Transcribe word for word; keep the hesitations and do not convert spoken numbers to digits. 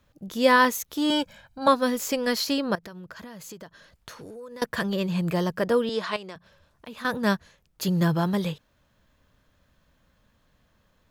ꯒ꯭ꯌꯥꯁꯀꯤ ꯃꯃꯜꯁꯤꯡ ꯑꯁꯤ ꯃꯇꯝ ꯈꯔ ꯑꯁꯤꯗ ꯊꯨꯅ ꯈꯪꯍꯦꯟ ꯍꯦꯟꯒꯠꯂꯛꯀꯗꯧꯔꯤ ꯍꯥꯏꯅ ꯑꯩꯍꯥꯛꯅ ꯆꯤꯡꯅꯕ ꯑꯃ ꯂꯩ ꯫